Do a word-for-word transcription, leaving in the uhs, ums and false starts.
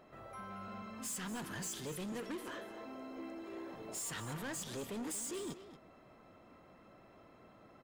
Some of us live in the river. Some of us live in the sea.